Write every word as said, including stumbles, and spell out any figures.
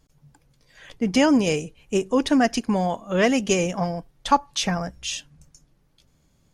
Le dernier est automatiquement relégué en Top Challenge.